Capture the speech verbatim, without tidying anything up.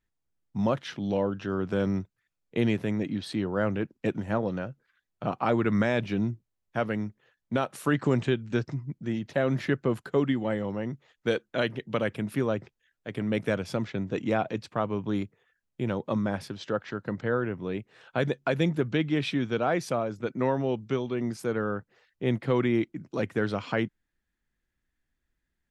much larger than anything that you see around it, it in Helena. Uh, I would imagine, having not frequented the the township of Cody, Wyoming, that I but I can feel like I can make that assumption that yeah, it's probably, you know, a massive structure comparatively. I th- I think the big issue that I saw is that normal buildings that are in Cody, like there's a height